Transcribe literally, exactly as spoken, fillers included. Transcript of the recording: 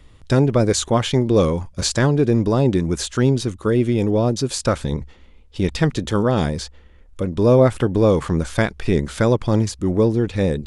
Stunned by the squashing blow, astounded and blinded with streams of gravy and wads of stuffing, he attempted to rise, but blow after blow from the fat pig fell upon his bewildered head.